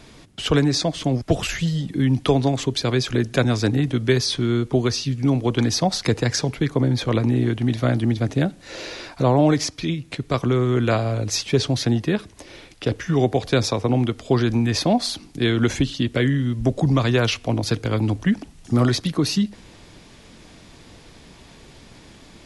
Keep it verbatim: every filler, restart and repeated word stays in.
Sur la naissance, on poursuit une tendance observée sur les dernières années de baisse progressive du nombre de naissances, qui a été accentuée quand même sur l'année deux mille vingt et deux mille vingt et un. Alors là, on l'explique par le, la situation sanitaire, qui a pu reporter un certain nombre de projets de naissance, et le fait qu'il n'y ait pas eu beaucoup de mariages pendant cette période non plus. Mais on l'explique aussi